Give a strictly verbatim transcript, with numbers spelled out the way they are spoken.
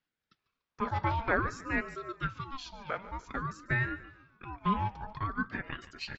Darüber hinaus nahmen sie mit der finnischen Landesaußwahl an welt- und europamäßiger